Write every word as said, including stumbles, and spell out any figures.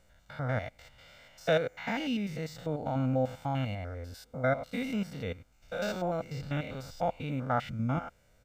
Correct. So, how do you use this tool on more fine areas? Well, two things to do. First of all is to make it spot in brush much